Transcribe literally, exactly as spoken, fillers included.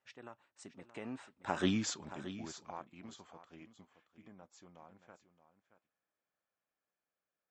Hersteller sind mit Genf, Paris und den U S A ebenso vertreten wie den nationalen Fertigungsstandorten.